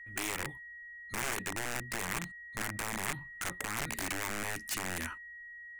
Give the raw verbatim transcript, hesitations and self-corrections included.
biro me dogol matino ma donyo ka kwan i rwom me cinia.